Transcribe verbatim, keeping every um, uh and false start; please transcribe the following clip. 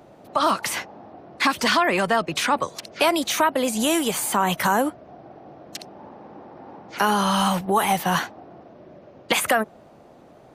Box. Have to hurry or there'll be trouble. The only trouble is you, you psycho. Oh, whatever. Let's go.